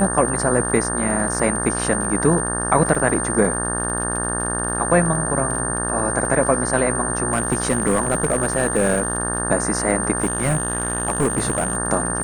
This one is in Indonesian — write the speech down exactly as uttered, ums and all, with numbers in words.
kalau misalnya base-nya science fiction gitu, aku tertarik juga. Aku emang kurang uh, tertarik kalau misalnya emang cuma fiction doang, tapi kalau misalnya ada basis saintifiknya, aku lebih suka nonton gitu.